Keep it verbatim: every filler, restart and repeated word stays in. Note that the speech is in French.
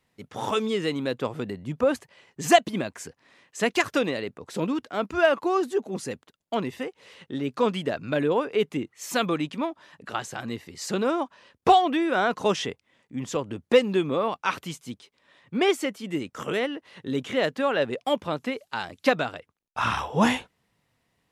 des premiers animateurs vedettes du poste, Zapimax. Ça cartonnait à l'époque, sans doute un peu à cause du concept. En effet, les candidats malheureux étaient symboliquement, grâce à un effet sonore, pendus à un crochet, une sorte de peine de mort artistique. Mais cette idée cruelle, les créateurs l'avaient empruntée à un cabaret. Ah ouais ?